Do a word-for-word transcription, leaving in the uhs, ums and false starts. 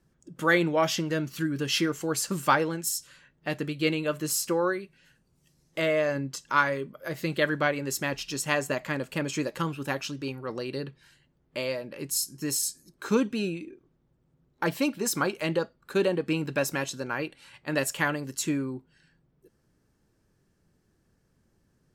brainwashing them through the sheer force of violence at the beginning of this story. And I I think everybody in this match just has that kind of chemistry that comes with actually being related. And it's this could be, I think this might end up, could end up being the best match of the night. And that's counting the two